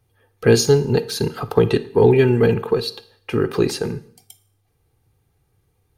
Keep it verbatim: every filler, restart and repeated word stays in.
President Nixon appointed William Rehnquist to replace him.